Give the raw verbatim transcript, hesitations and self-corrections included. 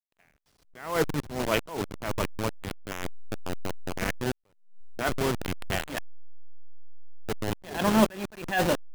Now everyone's more like, oh, we have like one actor. That was yeah. yeah. I don't know if anybody has a